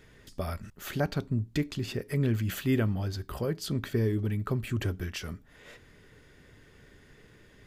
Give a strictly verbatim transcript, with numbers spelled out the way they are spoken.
Baden flatterten dickliche Engel wie Fledermäuse kreuz und quer über den Computerbildschirm.